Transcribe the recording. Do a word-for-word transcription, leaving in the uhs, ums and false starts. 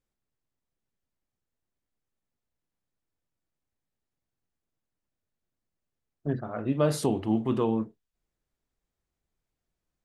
为啥？一般首都不都